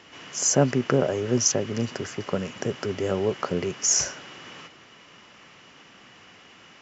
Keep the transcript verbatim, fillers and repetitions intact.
some people are even struggling to feel connected to their work colleagues